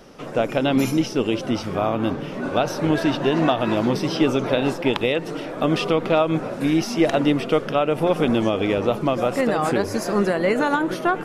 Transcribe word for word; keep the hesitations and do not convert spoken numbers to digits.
Da kann er mich nicht so richtig warnen. Was muss ich denn machen? Da muss ich hier so ein kleines Gerät am Stock haben, wie ich es hier an dem Stock gerade vorfinde, Maria. Sag mal was genau, dazu. Genau, das ist unser Laserlangstock.